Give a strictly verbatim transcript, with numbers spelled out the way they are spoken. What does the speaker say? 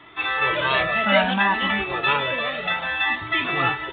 พลังมาก